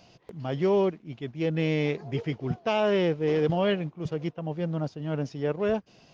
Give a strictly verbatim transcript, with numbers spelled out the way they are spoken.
mayor y que tiene dificultades de, de mover, incluso aquí estamos viendo una señora en silla de ruedas,